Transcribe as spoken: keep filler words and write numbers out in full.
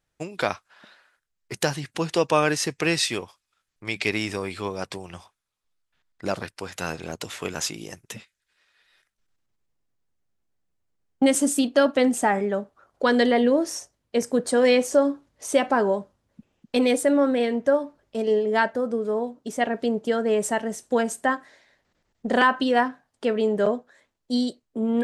Nunca. ¿Estás dispuesto a pagar ese precio, mi querido hijo gatuno? La respuesta del gato fue la siguiente. Necesito pensarlo. Cuando la luz escuchó eso, se apagó. En ese momento, el gato dudó y se arrepintió de esa respuesta rápida que brindó y no